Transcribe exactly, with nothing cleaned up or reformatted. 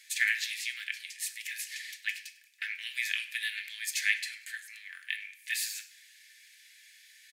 strategies you might have used, because like I'm always open and I'm always trying to improve more, and this is